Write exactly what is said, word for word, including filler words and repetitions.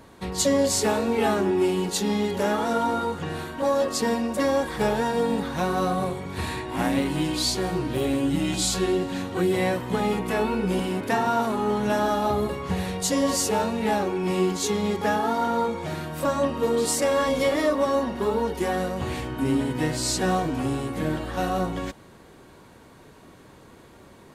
只想让你知道，我真的很好，爱一生恋一世，我也会等你到老。只想让你知道，放不下也忘不掉你的笑，你的好。